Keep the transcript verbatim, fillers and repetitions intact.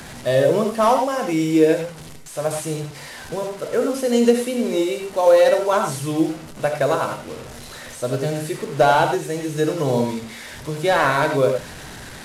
Era uma calmaria, estava assim, uma, eu não sei nem definir qual era o azul daquela água. Sabe, eu tenho dificuldades em dizer o nome, porque a água